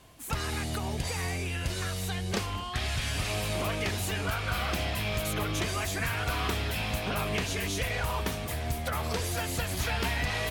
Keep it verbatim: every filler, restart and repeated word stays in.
Skończyłaś rano, hlavně, že žijo, trochu se sestřeli.